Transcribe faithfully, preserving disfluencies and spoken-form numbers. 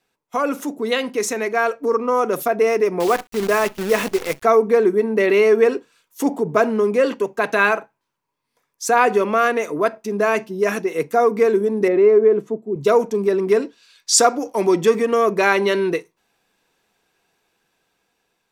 hol fukuyanke Sénégal ɓurnoɗo fadede mo wattindaki yahde e kawgel winde rewel fuku bannogel to Qatar. Sadio Mane wattindaki yahde e kawgel winde rewel fuku jawtungel ngel sabu omo jogino gañande.